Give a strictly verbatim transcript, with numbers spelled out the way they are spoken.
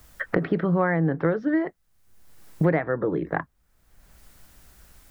The people who are in the throes of it would ever believe that.